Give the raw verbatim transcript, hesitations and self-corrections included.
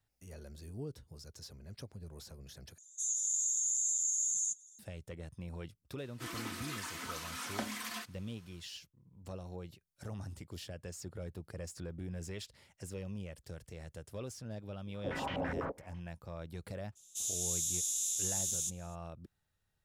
jellemző volt, hozzáteszem, hogy nem csak Magyarországon, és nem csak fejtegetni, hogy tulajdonképpen bűnözőkről van szó, de mégis valahogy romantikussá tesszük rajtuk keresztül a bűnözést. Ez vajon miért történhetett? Valószínűleg valami olyasmi lehet ennek a gyökere, hogy lázadni a